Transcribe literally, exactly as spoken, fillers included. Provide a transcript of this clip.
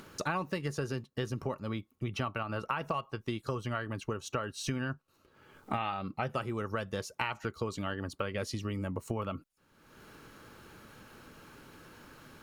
So I don't think it's as as important that we, we jump in on this. I thought that the closing arguments would have started sooner. Um, I thought he would have read this after closing arguments, but I guess he's reading them before them.